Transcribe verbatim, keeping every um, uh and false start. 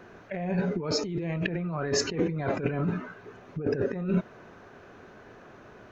Air was either entering or escaping at the rim, with a thin